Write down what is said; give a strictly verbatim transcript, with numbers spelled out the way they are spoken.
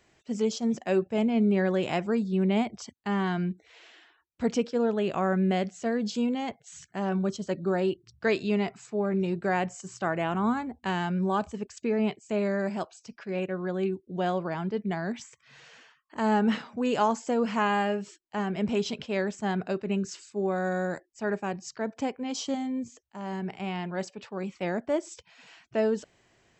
positions open in nearly every unit, um, particularly our med-surg units, um, which is a great, great unit for new grads to start out on. Um, lots of experience there, helps to create a really well-rounded nurse. Um, we also have um, in patient care some openings for certified scrub technicians um, and respiratory therapists. Those